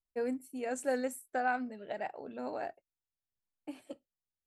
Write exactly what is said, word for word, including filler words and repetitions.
لو انتي اصلا لسه طالعه من الغرق واللي هو